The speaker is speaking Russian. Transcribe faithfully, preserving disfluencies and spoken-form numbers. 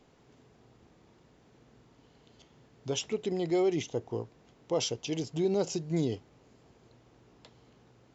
да что ты мне говоришь такое паша через двенадцать дней